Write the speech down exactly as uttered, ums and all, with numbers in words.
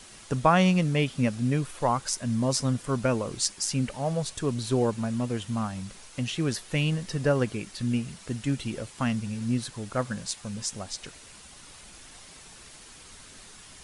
The buying and making of the new frocks and muslin furbelows seemed almost to absorb my mother's mind, and she was fain to delegate to me the duty of finding a musical governess for Miss Lester.